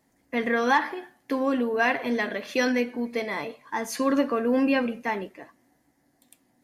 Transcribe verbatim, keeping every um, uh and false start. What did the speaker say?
El rodaje tuvo lugar en la región de Kootenay, al sur de Columbia Británica.